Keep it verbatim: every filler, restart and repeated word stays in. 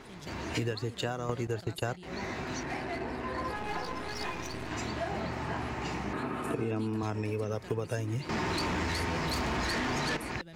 इधर से चार और इधर से चार। तो ये हम मारने के बाद आपको बताएंगे।